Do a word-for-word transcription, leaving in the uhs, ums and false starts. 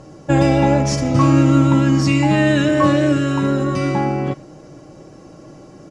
To lose you.